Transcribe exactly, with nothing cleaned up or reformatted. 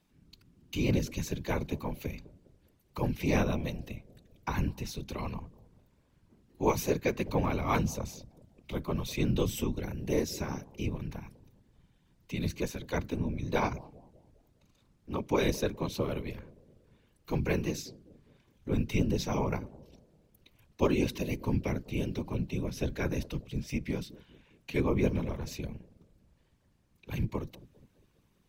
Tienes que acercarte con fe, confiadamente, ante su trono. O acércate con alabanzas, reconociendo su grandeza y bondad. Tienes que acercarte en humildad. No puedes ser con soberbia. ¿Comprendes? ¿Lo entiendes ahora? Por ello estaré compartiendo contigo acerca de estos principios que gobiernan la oración. La importancia.